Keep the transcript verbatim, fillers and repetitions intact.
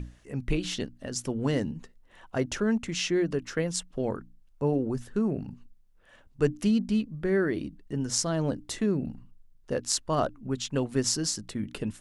Impatient as the wind, I turned to share the transport, oh, with whom? But thee deep buried in the silent tomb, that spot which no vicissitude can